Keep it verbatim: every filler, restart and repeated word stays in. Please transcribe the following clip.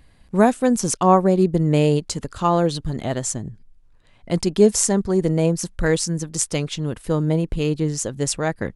Reference has already been made to the collars upon Edison, and to give simply the names of persons of distinction would fill many pages of this record.